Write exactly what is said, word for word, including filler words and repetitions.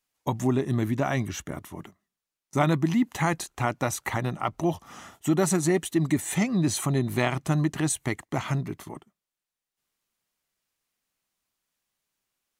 obwohl er immer wieder eingesperrt wurde. Seiner Beliebtheit tat das keinen Abbruch, so dass er selbst im Gefängnis von den Wärtern mit Respekt behandelt wurde.